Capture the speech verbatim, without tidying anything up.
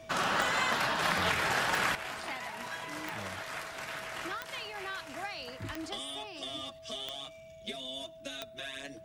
Not that you're not great. I'm just saying. You're the man.